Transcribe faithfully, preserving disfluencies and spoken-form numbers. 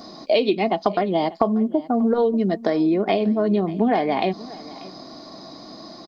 Ý gì nói là không phải là không thích không luôn, nhưng mà tùy vô em thôi, nhưng mà muốn là là em